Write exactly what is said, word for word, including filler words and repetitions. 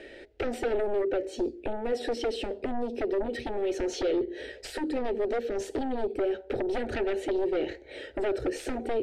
Pensez à l'homéopathie, une association unique de nutriments essentiels. Soutenez vos défenses immunitaires pour bien traverser l'hiver. Votre santé